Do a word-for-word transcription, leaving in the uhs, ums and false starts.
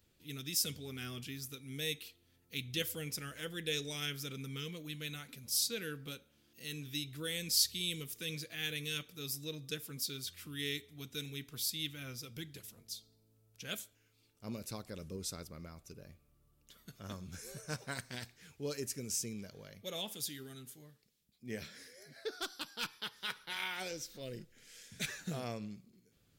you know, these simple analogies that make a difference in our everyday lives that in the moment we may not consider, but in the grand scheme of things adding up, those little differences create what then we perceive as a big difference. Jeff? I'm going to talk out of both sides of my mouth today. Um, well, it's going to seem that way. What office are you running for? Yeah. That's funny. Um,